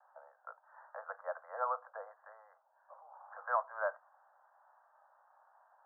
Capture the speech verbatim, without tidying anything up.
And he said, and he's like, you got to be airlift to Daisy, because they don't do that.